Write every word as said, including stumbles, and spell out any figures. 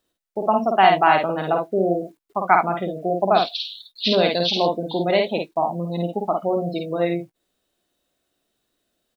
กูต้องสแตนบายตรงนั้นแล้วกูพอกลับมาถึงกูก็แบบเหนื่อยจนสลบจนกูไม่ได้เทคบอกมึงอันนี้กูขอโทษจริงๆเว้ย